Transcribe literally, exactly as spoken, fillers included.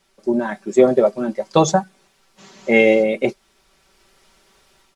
vacuna, exclusivamente vacuna antiaftosa. Eh,